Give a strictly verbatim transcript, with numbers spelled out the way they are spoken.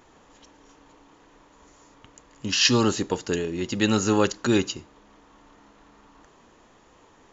еще раз я повторяю я тебе называть кэти